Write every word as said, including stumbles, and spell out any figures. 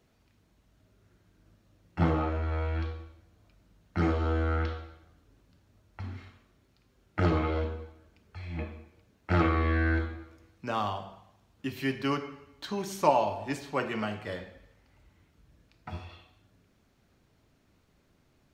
Now, if you do too soft, this is what you might get.